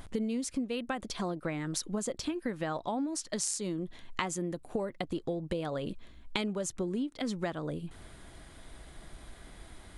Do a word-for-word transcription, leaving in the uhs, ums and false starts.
The news conveyed by the telegrams was at Tankerville almost as soon as in the court at the Old Bailey, and was believed as readily.